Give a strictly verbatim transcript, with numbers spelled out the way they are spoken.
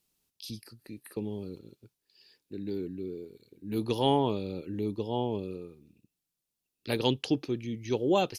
qui, qui- comment, euh, le, le, le grand, euh, le grand, euh, la grande troupe du, du roi, parce